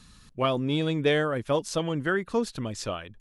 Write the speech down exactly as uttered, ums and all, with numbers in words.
While kneeling there, I felt someone very close to my side.